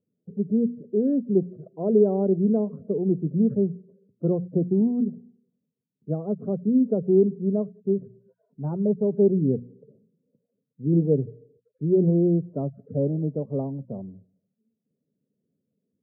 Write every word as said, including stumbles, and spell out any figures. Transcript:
Es gibt uns mit alle Jahre Weihnachten um die gleiche Prozedur. Ja, es kann sein, dass ihr die Weihnachtsgeschichte nicht mehr so berührt, weil wir das Gefühl haben, das kennen wir doch langsam.